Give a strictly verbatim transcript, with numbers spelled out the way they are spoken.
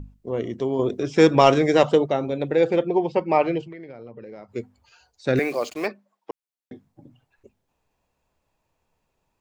वही तो, वो इससे मार्जिन के हिसाब से वो काम करना पड़ेगा, फिर अपने को वो सब मार्जिन उसमें ही निकालना पड़ेगा आपके सेलिंग कॉस्ट में।